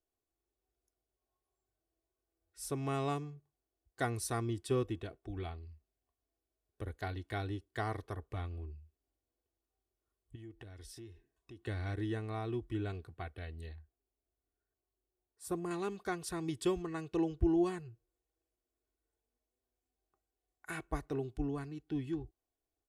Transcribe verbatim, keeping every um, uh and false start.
Semalam Kang Samijo tidak pulang. Berkali-kali Kar terbangun. Yudarsih tiga hari yang lalu bilang kepadanya, "Semalam Kang Samijo menang telung puluhan." "Apa telung puluhan itu, Yu?"